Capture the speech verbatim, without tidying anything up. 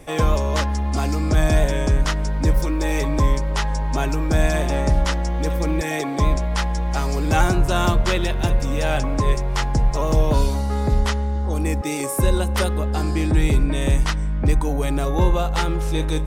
Yo, malume, nifuneni, malume, nifuneni, angulanza kwele adiyane. Oh, unidisela tako ambilwine, niku wena woba amhleke.